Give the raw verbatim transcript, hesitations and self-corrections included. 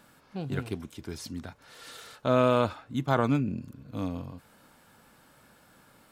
이렇게 묻기도 했습니다. 어, 이 발언은 어,